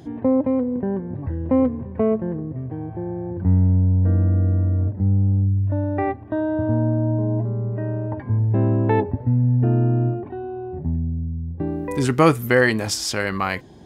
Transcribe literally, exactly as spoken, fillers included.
These are both very necessary, Mike.